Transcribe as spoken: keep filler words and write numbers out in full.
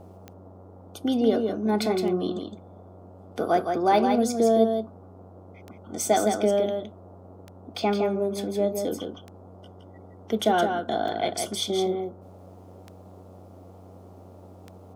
It's mediocre. I'm not trying to be mean. But like, the lighting was good. The set was good. The camera movements were good, so good job, uh, X Machina.